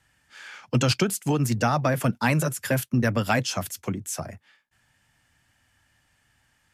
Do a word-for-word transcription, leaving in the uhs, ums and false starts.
Unterstützt wurden sie dabei von Einsatzkräften der Bereitschaftspolizei.